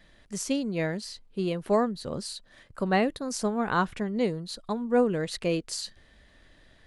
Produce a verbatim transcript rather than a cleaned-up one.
The seniors, he informs us, come out on summer afternoons on roller skates.